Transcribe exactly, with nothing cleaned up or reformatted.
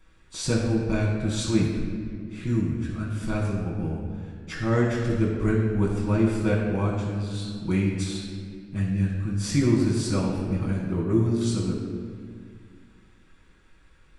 Settle back to sleep, huge, unfathomable, charged to the brim with life that watches, waits, and yet conceals itself behind the roofs of the